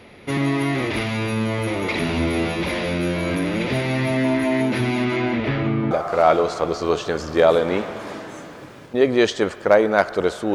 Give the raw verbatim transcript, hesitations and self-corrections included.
Kráľovstva dostatočne vzdialený. Niekde ešte v krajinách, ktoré sú